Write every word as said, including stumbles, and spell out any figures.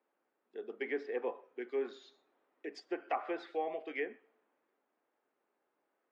the biggest ever, because it's the toughest form of the game.